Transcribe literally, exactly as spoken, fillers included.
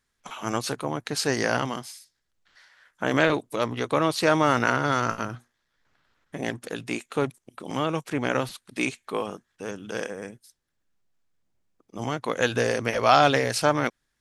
Ah, no sé cómo es que se llama. A mí me, gu- yo conocí a Maná en el, el disco, uno de los primeros discos, del de, no me acuerdo, el de Me Vale, esa me